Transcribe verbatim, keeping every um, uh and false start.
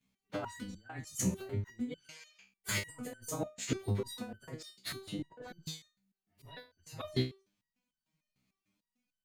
Voilà, il y a qui sont très publiés, très intéressant. Je te propose qu'on attaque tout de suite. Ouais, c'est parti.